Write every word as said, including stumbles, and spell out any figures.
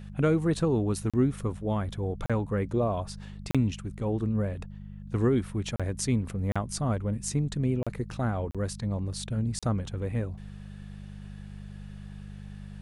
and over it all was the roof of white or pale grey glass, tinged with golden red, the roof which I had seen from the outside when it seemed to me like a cloud resting on the stony summit of a hill.